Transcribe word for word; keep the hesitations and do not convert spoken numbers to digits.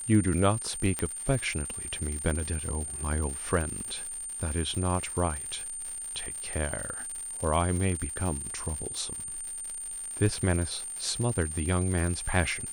You do not speak affectionately to me, Benedetto, my old friend. That is not right. Take care, or I may become troublesome." This menace smothered the young man's passion,